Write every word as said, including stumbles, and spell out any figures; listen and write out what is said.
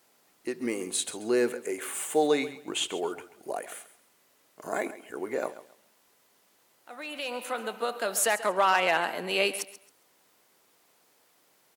it means to live a fully restored life. All right, here we go. A reading from the book of Zechariah in the eighth